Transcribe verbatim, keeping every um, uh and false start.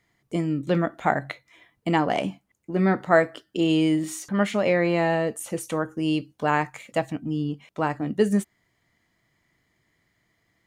in Leimert Park in L A. Leimert Park is a commercial area. It's historically Black, definitely Black-owned business.